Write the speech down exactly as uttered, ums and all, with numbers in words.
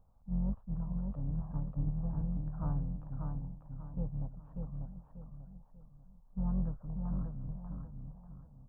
Most dolphins have been very kind, kind, kind, wonderfully, wonderfully, wonderfully kind.